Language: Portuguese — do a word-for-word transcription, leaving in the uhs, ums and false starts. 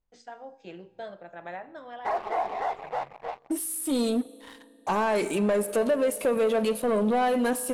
estava o quê? Lutando para trabalhar? Não, ela queria trabalhar. Sim. Ai, e- mas toda vez que eu vejo alguém falando, ai, nasci